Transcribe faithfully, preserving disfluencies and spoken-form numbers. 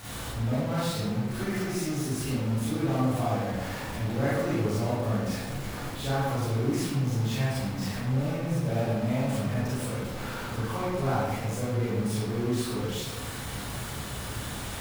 No question, quickly seized his king and threw it on the fire, and directly it was all burnt. Jacques was released from his enchantment, and lay in his bed a man from head to foot, but quite black as though he had been severely scorched.